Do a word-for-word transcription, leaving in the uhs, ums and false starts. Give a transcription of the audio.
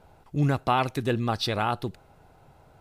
una parte del macerato